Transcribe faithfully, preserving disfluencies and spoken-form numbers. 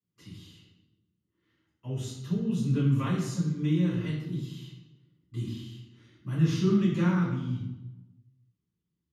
dich. Aus tosendem weißem Meer hätt ich dich, meine schöne Gabi.